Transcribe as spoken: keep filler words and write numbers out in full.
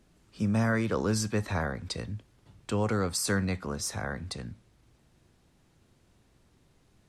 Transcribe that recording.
He married Elizabeth Harrington, daughter of Sir Nicholas Harrington.